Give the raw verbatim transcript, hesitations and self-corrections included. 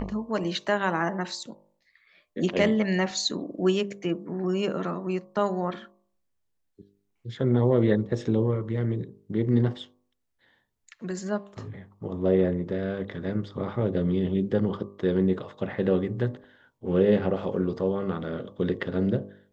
هو اللي يشتغل على نفسه، حلو. يكلم نفسه ويكتب ويقرأ ويتطور. عشان هو يعني تحس اللي هو بيعمل بيبني نفسه. بالظبط. تمام والله، يعني ده كلام صراحة جميل جدا، وخدت منك أفكار حلوة جدا، وهروح أقول له طبعا على كل الكلام ده،